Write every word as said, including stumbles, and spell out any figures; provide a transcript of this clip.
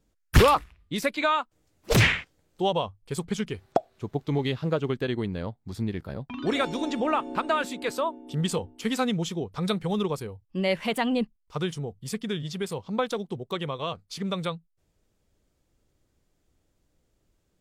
으악! 이 새끼가! 또 와봐. 계속 패줄게. 조폭두목이 한 가족을 때리고 있네요. 무슨 일일까요? 우리가 누군지 몰라. 감당할 수 있겠어? 김비서, 최 기사님 모시고 당장 병원으로 가세요. 네, 회장님. 다들 주목. 이 새끼들 이 집에서 한 발자국도 못 가게 막아. 지금 당장.